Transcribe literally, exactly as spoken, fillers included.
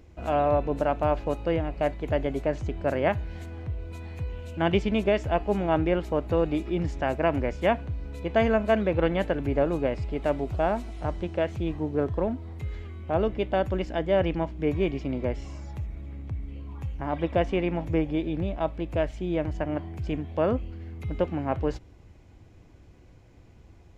uh, beberapa foto yang akan kita jadikan stiker ya. Nah di sini guys aku mengambil foto di Instagram guys ya. Kita hilangkan backgroundnya terlebih dahulu guys. Kita buka aplikasi Google Chrome, lalu kita tulis aja remove B G di sini guys. Nah aplikasi remove B G ini aplikasi yang sangat simple untuk menghapus